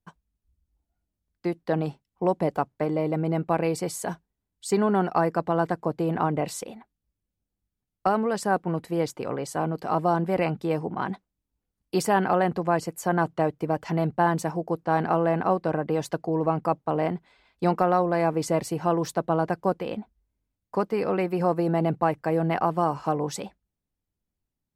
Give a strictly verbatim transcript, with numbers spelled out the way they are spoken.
Tyttöni, lopeta pelleileminen Pariisissa. Sinun on aika palata kotiin Andersiin. Aamulla saapunut viesti oli saanut avaan veren kiehumaan. Isän alentuvaiset sanat täyttivät hänen päänsä hukuttaen alleen autoradiosta kuuluvan kappaleen, jonka laulaja visersi halusta palata kotiin. Koti oli vihoviimeinen paikka, jonne avaa halusi.